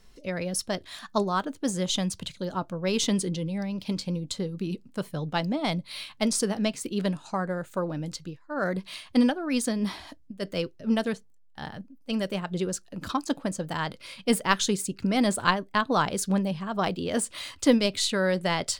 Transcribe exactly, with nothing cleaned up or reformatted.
areas, but a lot of the positions, particularly operations, engineering, continue to be fulfilled by men. And so that makes it even harder for women to be heard. And another reason that they, another Uh, thing that they have to do as a consequence of that is actually seek men as allies when they have ideas to make sure that